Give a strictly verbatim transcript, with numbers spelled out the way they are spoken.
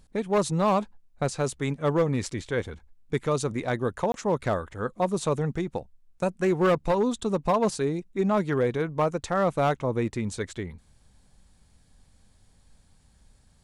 It was not, as has been erroneously stated, because of the agricultural character of the Southern people that they were opposed to the policy inaugurated by the Tariff Act of eighteen sixteen.